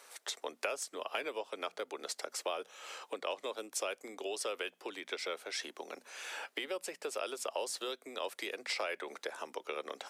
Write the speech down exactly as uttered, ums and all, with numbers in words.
Und das nur eine Woche nach der Bundestagswahl und auch noch in Zeiten großer weltpolitischer Verschiebungen. Wie wird sich das alles auswirken auf die Entscheidung der Hamburgerinnen und